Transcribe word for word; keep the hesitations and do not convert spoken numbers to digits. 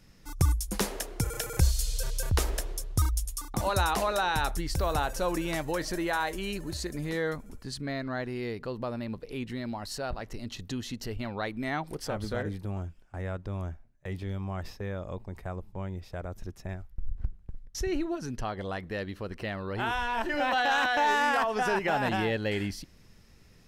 Hola, hola, pistola, Todian, voice of the I E. We're sitting here with this man right here. He goes by the name of Adrian Marcel. I'd like to introduce you to him right now. What's up, sir? How everybody's doing? How y'all doing? Adrian Marcel, Oakland, California. Shout out to the town. See, he wasn't talking like that before the camera. He, ah. he was like, ah, he all of a sudden he got in there. Yeah, ladies.